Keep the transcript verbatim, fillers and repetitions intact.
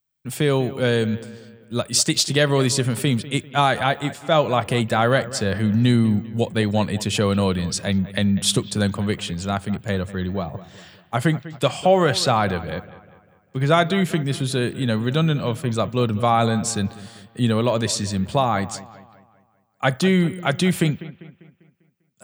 feel um, like stitched together all these different themes. It, I, I, it felt like a director who knew what they wanted to show an audience and, and stuck to them convictions, and I think it paid off really well. I think the horror side of it, because I do think this was a, you know, redundant of things like blood and violence, and, you know, a lot of this is implied. I do, I do think